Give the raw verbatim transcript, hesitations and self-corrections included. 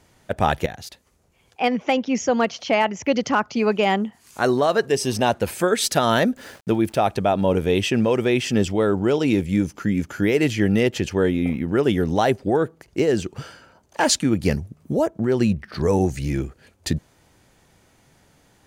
podcast. And thank you so much, Chad. It's good to talk to you again. I love it. This is not the first time that we've talked about motivation. Motivation is where really if you've, cre- you've created your niche, it's where you, you really your life work is. Ask you again, what really drove you